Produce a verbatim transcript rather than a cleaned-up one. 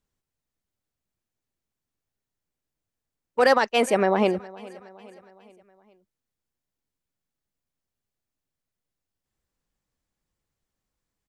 Pura Mackenzie, me imagino.